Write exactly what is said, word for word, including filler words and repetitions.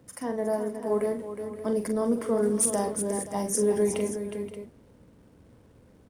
Canada reported on economic problems that were exaggerated.